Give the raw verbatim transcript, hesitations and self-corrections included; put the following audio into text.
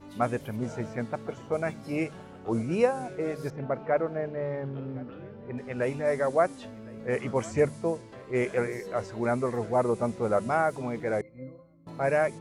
más de tres mil seiscientas personas que hoy día eh, desembarcaron en, en, en la isla de Cahuach eh, y por cierto, eh, eh, asegurando el resguardo tanto de la Armada como de Carabineros para